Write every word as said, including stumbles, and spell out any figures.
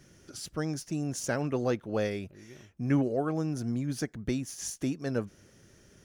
Springsteen sound-alike way, New Orleans music-based statement of